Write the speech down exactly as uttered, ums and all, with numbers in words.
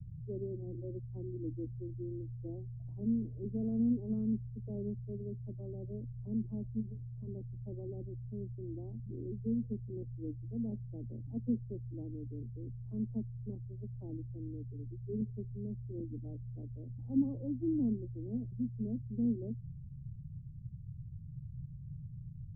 veterinerleri kendine götürdüğümüzde hem Öcalan'ın olağanüstü gayretleri ve çabaları hem partimizin çabaları sonucunda geri çekilme süreci de başladı. Ateşkes ilan edildi. Tam çatışmasızlık hali temin edildi. Geri çekilme süreci başladı. Ama o günden bugüne hükümet, devlet